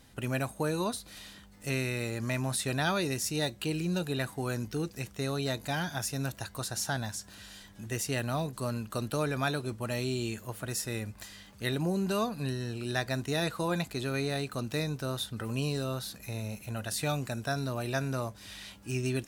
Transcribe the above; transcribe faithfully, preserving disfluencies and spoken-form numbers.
primeros juegos, eh, me emocionaba y decía, qué lindo que la juventud esté hoy acá haciendo estas cosas sanas. Decía, ¿no? Con, con todo lo malo que por ahí ofrece el mundo, la cantidad de jóvenes que yo veía ahí contentos, reunidos, eh, en oración, cantando, bailando y divirtiendo.